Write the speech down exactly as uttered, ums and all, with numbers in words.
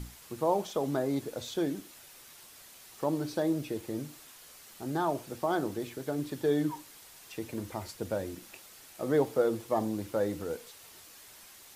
We've also made a soup from the same chicken, and now for the final dish we're going to do chicken and pasta bake, a real firm family favourite.